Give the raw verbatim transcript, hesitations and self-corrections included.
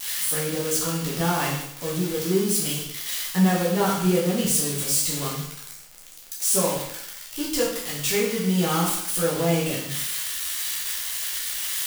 Afraid I was going to die, or he would lose me, and I would not be of any service to him. So he took and traded me off for a wagon.